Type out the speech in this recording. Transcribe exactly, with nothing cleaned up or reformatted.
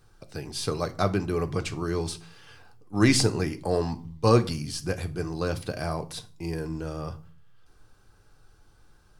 things. So like I've been doing a bunch of reels recently on buggies that have been left out in uh,